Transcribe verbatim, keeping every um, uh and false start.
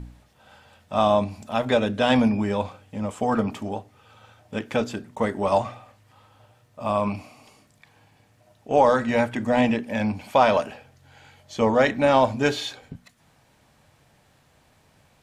Um, I've got a diamond wheel in a Fordham tool that cuts it quite well. Um, or you have to grind it and file it. So right now this